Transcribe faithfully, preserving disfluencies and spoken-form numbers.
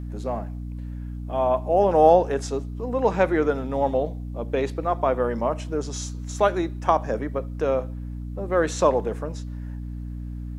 design. Uh, all in all, it's a, a little heavier than a normal uh, base, but not by very much. There's a slightly top heavy, but uh, a very subtle difference.